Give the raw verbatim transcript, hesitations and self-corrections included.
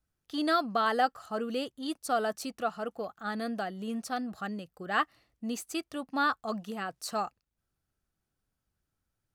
किन बालकहरूले यी चलचित्रहरूको आनन्द लिन्छन् भन्ने कुरा निश्चित रूपमा अज्ञात छ।